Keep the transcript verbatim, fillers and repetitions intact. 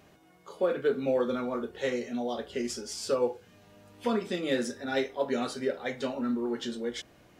quite a bit more than I wanted to pay in a lot of cases. So funny thing is, and I, I'll be honest with you, I don't remember which is which.